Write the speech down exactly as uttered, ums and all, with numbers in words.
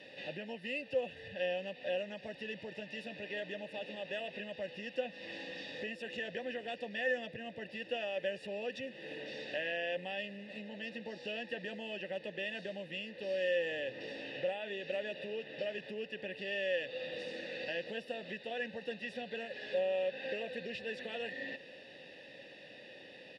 Abbiamo vinto, una, era una partita importantissima perché abbiamo fatto una bella prima partita. Penso che abbiamo giocato meglio na prima partita verso oggi, eh, ma in, in momenti importanti abbiamo giocato bene, abbiamo vinto e bravi, bravi, a tutti, bravi tutti perché eh, questa vittoria è importantissima per, uh, per la fiducia della squadra.